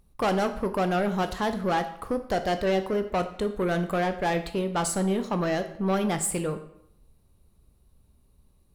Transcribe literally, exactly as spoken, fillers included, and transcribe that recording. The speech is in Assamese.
কনক ফুকনৰ হঠাৎ হোৱাত খুব ততাতৈয়াকৈ পদটো পূৰণ কৰা প্ৰাৰ্থীৰ বাছনিৰ সময়ত মই নাছিলোঁ